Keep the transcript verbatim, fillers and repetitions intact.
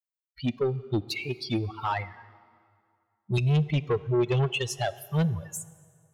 People who take you higher. We need people who we don't just have fun with,